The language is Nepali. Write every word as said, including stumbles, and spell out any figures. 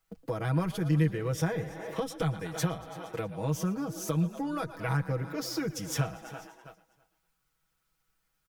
परामर्श दिने व्यवसाय फस्टाउँदैछ र मसँग सम्पूर्ण ग्राहकहरूको सूची छ।